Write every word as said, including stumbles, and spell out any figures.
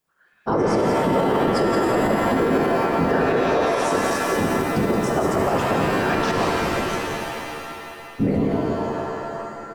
Also so Sachen zu zum Beispiel